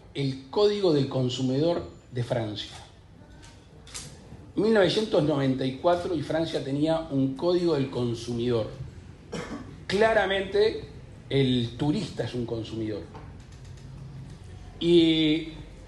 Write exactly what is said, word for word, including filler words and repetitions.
El Código del Consumidor de Francia. mil novecientos noventa y cuatro y Francia tenía un Código del Consumidor. Claramente el turista es un consumidor. Y